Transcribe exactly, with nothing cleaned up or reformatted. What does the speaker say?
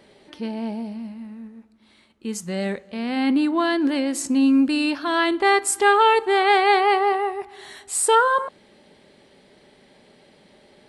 care. Is there anyone listening behind that star there? Some